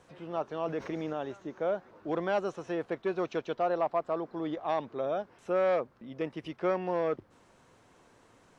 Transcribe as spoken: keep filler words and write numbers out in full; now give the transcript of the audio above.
Institutul Național de Criminalistică urmează să se efectueze o cercetare la fața locului amplă, să identificăm